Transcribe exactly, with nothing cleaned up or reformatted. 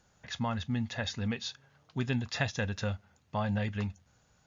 max minus min test limits within the test editor by enabling